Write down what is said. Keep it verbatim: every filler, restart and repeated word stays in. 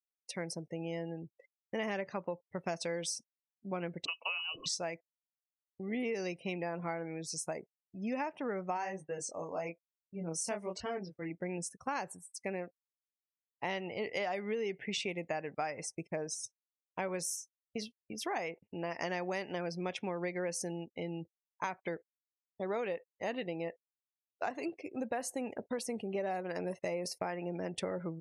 turn something in. And then I had a couple professors, one in particular, just like really came down hard on me, was just like, you have to revise this like, you know, several times before you bring this to class. It's going to, and it, it, I really appreciated that advice because I was, he's, he's right. And I, and I went and I was much more rigorous in, in after I wrote it, editing it. I think the best thing a person can get out of an M F A is finding a mentor who